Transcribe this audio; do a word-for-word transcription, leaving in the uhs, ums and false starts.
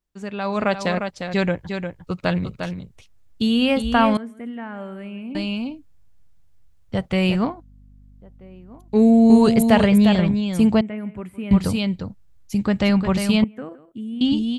Ser la borracha, la borracha lloró, lloró, totalmente, totalmente. Y estamos del lado de, de ya te digo, ya te digo, uh, uh está reñido, está reñido, cincuenta y uno por ciento, cincuenta y uno por ciento y